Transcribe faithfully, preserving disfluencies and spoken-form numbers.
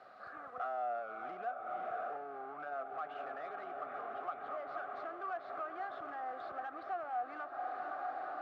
Uh, lila o una faixa negra i pantalons blancs. Sí, són, són dues colles, una és la camisa de la lila